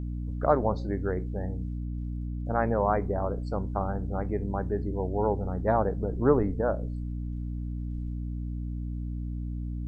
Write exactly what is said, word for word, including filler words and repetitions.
God wants to do great things. And I know I doubt it sometimes, and I get in my busy little world and I doubt it, but really He does.